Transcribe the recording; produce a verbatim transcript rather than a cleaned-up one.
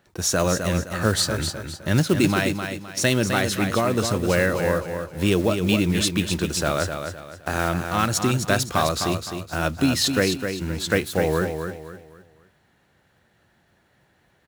the seller in person. And this would be my same advice regardless of where or via what medium you're speaking to the seller. Um, honesty, best policy. Uh, be straight and straightforward.